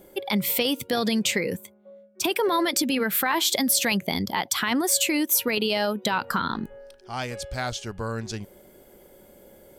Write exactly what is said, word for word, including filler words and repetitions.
and faith-building truth. Take a moment to be refreshed and strengthened at timeless truths radio dot com. Hi, it's Pastor Burns, and